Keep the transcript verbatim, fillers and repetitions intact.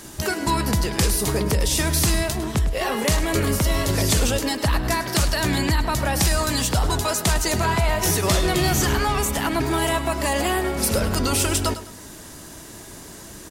Как будет девиз уходящих сил, я временно здесь. Хочу жить не так, как кто-то меня попросил, не чтобы поспать и поесть. Сегодня мне заново станут моря по колено, столько души, что...